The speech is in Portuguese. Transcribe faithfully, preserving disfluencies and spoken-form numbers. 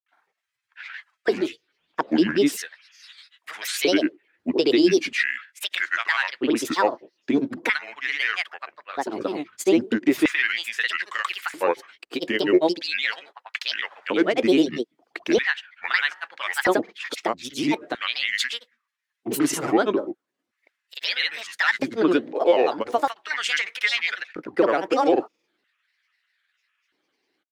Pois bem, a polícia, você, o delegate, secretário policial, tem um cargo de elétrico para a população, sempre preferência de coisa que faz, que tem uma opinião, não é dele, mas a população está diretamente observando. Ele está faltando, oh, faltando gente aqui ainda, porque o cara tem amor.